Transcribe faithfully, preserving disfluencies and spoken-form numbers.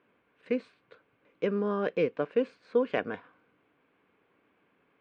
Fisk. Jeg må ete først, så kommer jeg.